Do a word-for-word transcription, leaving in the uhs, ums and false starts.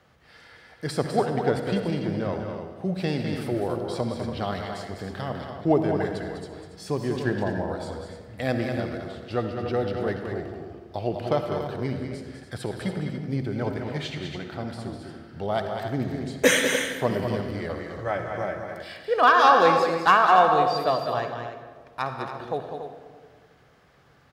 It's important because people need to know who came before some of the giants within comedy. Who are their mentors? Sylvia Tremont Morrison, Andy Evans, Judge, Judge Greg Poole, a whole plethora of comedians. And so people need to know the history when it comes to black comedians from the D M V area. Right, right. You know, I always, I always felt like I would hope